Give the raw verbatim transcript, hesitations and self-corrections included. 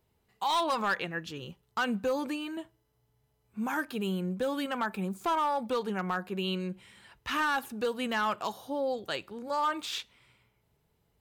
all of our energy on building marketing, building a marketing funnel, building a marketing path, building out a whole like launch,